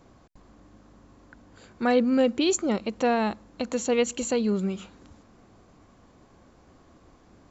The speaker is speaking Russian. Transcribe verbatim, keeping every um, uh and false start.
моя любимая песня это это советский союзный